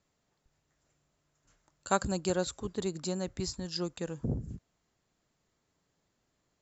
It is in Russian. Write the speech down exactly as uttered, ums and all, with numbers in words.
как на гироскутере где написаны джокеры